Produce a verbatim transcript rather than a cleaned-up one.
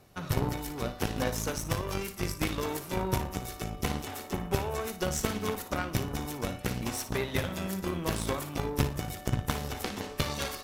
Na rua, nessas noites de louvor, o boi dançando pra lua, espelhando nosso amor.